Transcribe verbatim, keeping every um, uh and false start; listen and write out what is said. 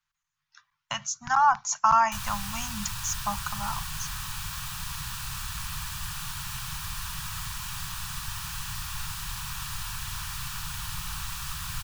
"It's not I the wind spoke about."